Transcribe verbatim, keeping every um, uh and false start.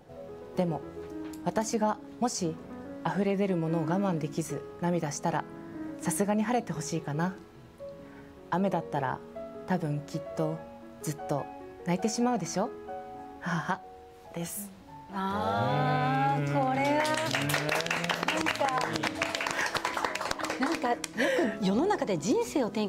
でも私がもし溢れ出るものを我慢できず涙したらさすがに晴れてほしいかな。雨だったら多分きっとずっと泣いてしまうでしょ。はははです。ああ、これはなんかなんかよく世の中で人生を転